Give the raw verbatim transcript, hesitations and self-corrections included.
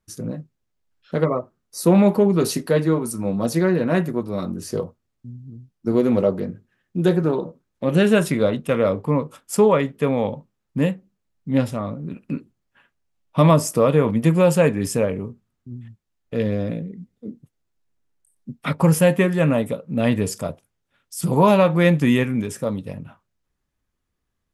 ですよね。だから、相馬国土疾患成仏も間違いじゃないってことなんですよ。どこでも楽園。だけど、私たちが言ったら、この、そうは言っても、ね、皆さん、ハマスとあれを見てくださいと、イスラエル。えーあ、殺されてるじゃないか、ないですか。そこは楽園と言えるんですかみたいな。